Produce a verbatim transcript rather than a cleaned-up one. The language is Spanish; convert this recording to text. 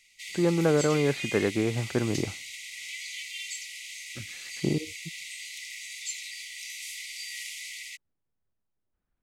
estudiando una carrera universitaria que es enfermería. Sí,